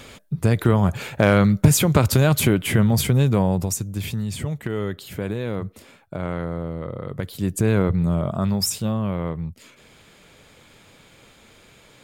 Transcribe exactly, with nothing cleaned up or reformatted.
D'accord. Euh, passion partenaire, tu, tu as mentionné dans, dans cette définition que qu'il fallait, euh, euh, bah, qu'il était euh, un ancien. Euh,